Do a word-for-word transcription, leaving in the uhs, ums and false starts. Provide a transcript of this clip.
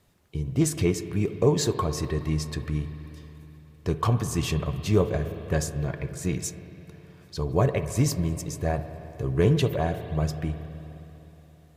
In this case, we also consider this to be the composition of g of f does not exist. So what exists means is that the range of f must be